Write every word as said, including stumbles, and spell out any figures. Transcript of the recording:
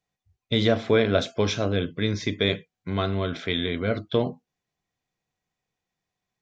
Ella fue la esposa del príncipe Manuel Filiberto.